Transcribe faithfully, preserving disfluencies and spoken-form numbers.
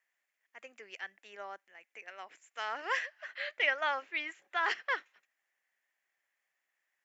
I think to be auntie lor, like take a lot of stuff take a lot of free stuff